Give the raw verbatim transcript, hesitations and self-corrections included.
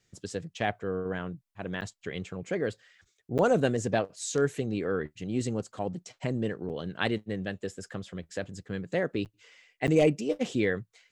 specific chapter around how to master internal triggers. One of them is about surfing the urge and using what's called the ten minute rule. And I didn't invent this. This comes from acceptance and commitment therapy. And the idea here